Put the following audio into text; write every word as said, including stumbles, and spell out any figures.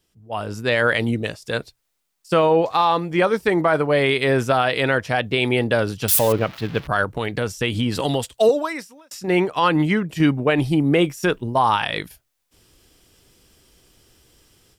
was there and you missed it. So um, the other thing, by the way, is uh, in our chat, Damien does, just following up to the prior point, does say he's almost always listening on YouTube when he makes it live.